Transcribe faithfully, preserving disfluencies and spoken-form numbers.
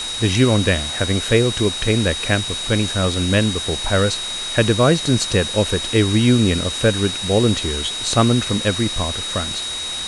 The Girondins, having failed to obtain their camp of twenty thousand men before Paris, had devised instead of it a reunion of Federate volunteers summoned from every part of France.